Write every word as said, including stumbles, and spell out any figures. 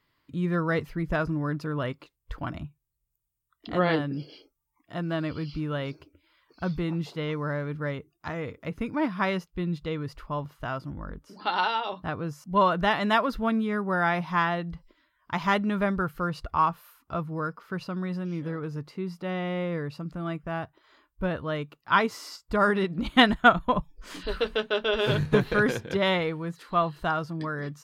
either write three thousand words or like twenty. And right. Then, and then it would be like a binge day where I would write, I, I think my highest binge day was twelve thousand words. Wow. That was, well, that, and that was one year where I had, I had November first off of work for some reason. Sure. Either it was a Tuesday or something like that. But like I started Nano the first day with twelve thousand words.